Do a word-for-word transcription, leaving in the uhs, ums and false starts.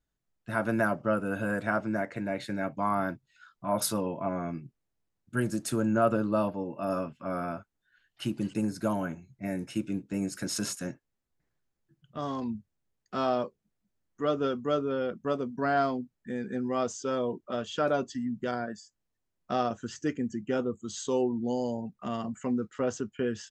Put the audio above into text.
having that brotherhood, having that connection, that bond also um, brings it to another level of uh, keeping things going and keeping things consistent. Um, uh, brother, brother, brother Brown and, and Rossell, uh, shout out to you guys uh, for sticking together for so long, um, from the precipice